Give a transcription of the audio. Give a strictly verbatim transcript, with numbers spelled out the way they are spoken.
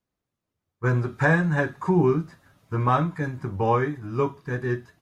When the pan had cooled, the monk and the boy looked at it.